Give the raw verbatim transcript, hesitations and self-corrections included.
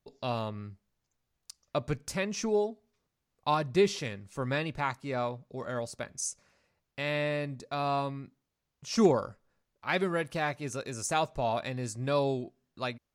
um, a potential audition for Manny Pacquiao or Errol Spence. And um, sure, Ivan Redkach is a, is a southpaw and is no like